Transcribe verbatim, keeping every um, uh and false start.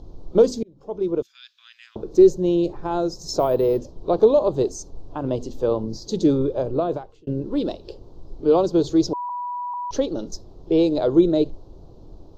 Most of you probably would have heard by now, but Disney has decided, like a lot of its animated films, to do a live-action remake. Mulan's most recent treatment being a remake